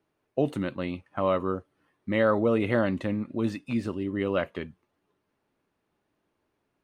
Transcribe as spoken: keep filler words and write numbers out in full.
Ultimately, however, Mayor Willie Herenton was easily re-elected.